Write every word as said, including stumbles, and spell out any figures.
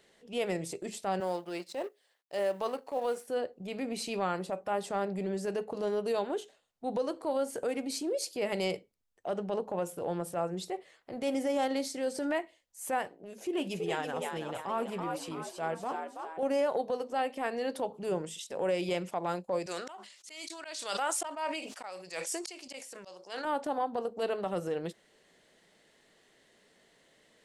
diyemedim işte üç tane olduğu için. Ee, balık kovası gibi bir şey varmış. Hatta şu an günümüzde de kullanılıyormuş. Bu balık kovası öyle bir şeymiş ki hani adı balık kovası olması lazım işte. Hani denize yerleştiriyorsun ve sen file gibi yani aslında yine ağ gibi bir şeymiş galiba. Oraya o balıklar kendini topluyormuş işte oraya yem falan koyduğunda. Sen hiç uğraşmadan sabah bir kalkacaksın, çekeceksin balıklarını. Aa tamam balıklarım da hazırmış.